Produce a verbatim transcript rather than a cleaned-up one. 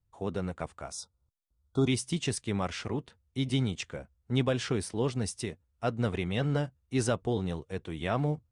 хода на Кавказ. Туристический маршрут, единичка, небольшой сложности, одновременно и заполнил эту яму,